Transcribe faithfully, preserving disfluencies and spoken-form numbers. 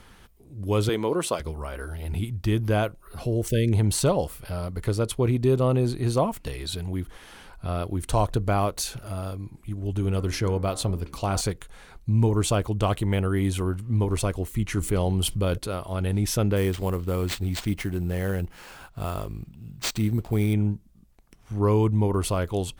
was a motorcycle rider, and he did that whole thing himself uh, because that's what he did on his, his off days. And we've uh, we've talked about, um, we'll do another show about some of the classic motorcycle documentaries or motorcycle feature films, but uh, On Any Sunday is one of those, and he's featured in there. And um, Steve McQueen rode motorcycles